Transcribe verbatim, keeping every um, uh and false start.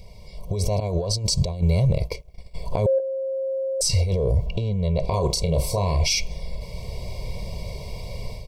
was that I wasn't dynamic. I was a hitter, in and out in a flash.